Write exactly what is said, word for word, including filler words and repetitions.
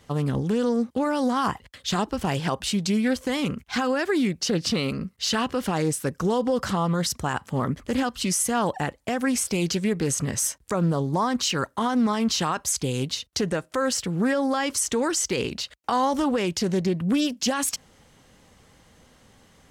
Selling a little or a lot, Shopify helps you do your thing, however you cha-ching. Shopify is the global commerce platform that helps you sell at every stage of your business. From the launch your online shop stage to the first real-life store stage, all the way to the did we just